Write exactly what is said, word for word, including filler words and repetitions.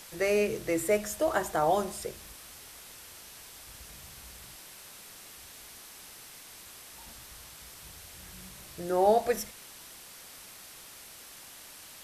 de, de sexto hasta once. No, pues